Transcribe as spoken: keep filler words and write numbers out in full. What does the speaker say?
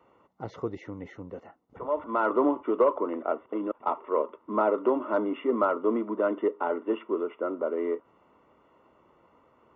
از خودشون نشون دادن. شما مردم رو جدا کنین از این افراد. مردم همیشه مردمی بودن که ارزش گذاشتن برای